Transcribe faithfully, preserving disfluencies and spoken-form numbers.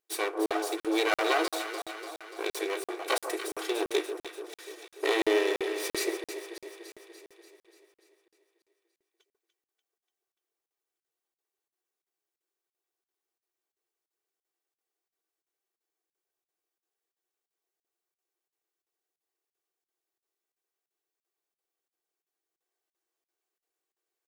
O sea, si tuviera alas, sería fantástico, imagínate. Eh, sí, sí.